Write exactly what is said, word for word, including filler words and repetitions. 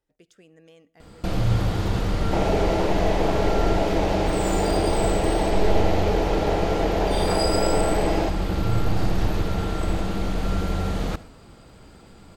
between the men and women.